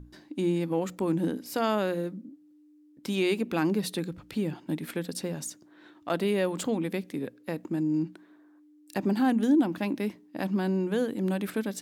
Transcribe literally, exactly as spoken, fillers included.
i vores boenhed, så øh, de er ikke blanke stykker papir, når de flytter til os. Og det er utrolig vigtigt, at man, at man har en viden omkring det. At man ved, at når de flytter til